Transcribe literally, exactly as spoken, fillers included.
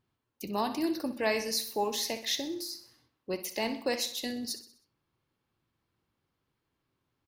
The module comprises four sections with ten questions